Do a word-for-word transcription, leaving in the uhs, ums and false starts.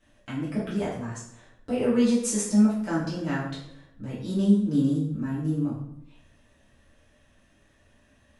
and the complete atlas by a rigid system of counting out by Eenie, Meenie, Miny, Mo.